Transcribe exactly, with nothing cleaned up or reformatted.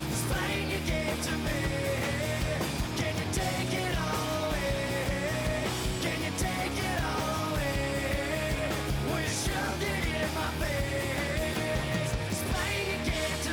Explain your game to me. Can you take it all away? Can you take it all away? Will you shove it in my face?